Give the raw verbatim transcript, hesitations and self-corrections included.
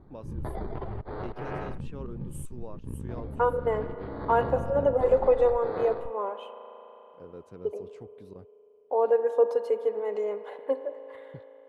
bahsediyorsun. Heykel tarzı bir şey var, önünde su var. Suya atıyorsun. Anne. Arkasında da böyle kocaman bir yapı var. Evet evet, o çok güzel. Orada bir foto çekilmeliyim.